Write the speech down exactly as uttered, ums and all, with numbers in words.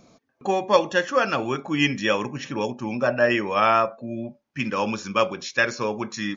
Ko pautachiwana hwekuindia uri kutyirwa kuti ungadaiwa kupindawo muZimbabwe tichitarisawo kuti